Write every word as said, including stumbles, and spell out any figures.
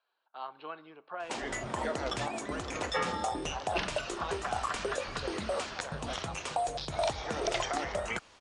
I'm joining you to pray.